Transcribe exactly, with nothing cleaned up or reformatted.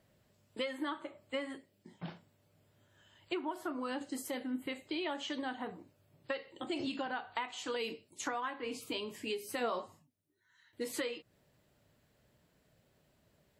There's nothing, there's, it wasn't worth the seven fifty. I should not have, but I think you got to actually try these things for yourself to see